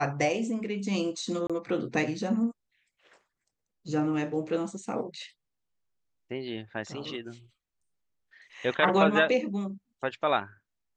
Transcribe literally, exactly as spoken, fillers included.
dez ingredientes no, no produto. Aí já não, já não é bom para nossa saúde. Entendi, faz Então, sentido. Eu quero agora uma fazer. pergunta. Pode falar.